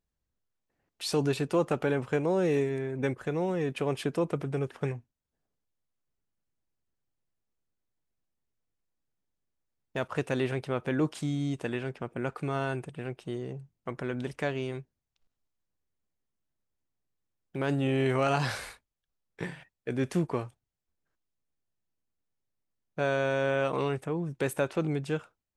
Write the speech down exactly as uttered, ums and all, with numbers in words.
Tu sors de chez toi, t'appelles un prénom et d'un prénom et tu rentres chez toi, t'appelles d'un autre prénom. Et après, t'as les gens qui m'appellent Loki, t'as les gens qui m'appellent Lockman, t'as les gens qui m'appellent Abdelkarim, Manu, voilà. Il y a de tout, quoi. Euh, on en est à où? Ben, c'est à toi de me dire.